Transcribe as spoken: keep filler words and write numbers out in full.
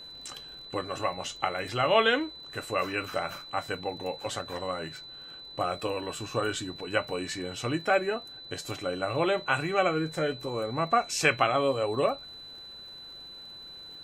Pues nos vamos a la isla Golem, que fue abierta hace poco, ¿os acordáis? Para todos los usuarios y ya podéis ir en solitario. Esto es la isla Golem, arriba a la derecha de todo el mapa, separado de Auroa.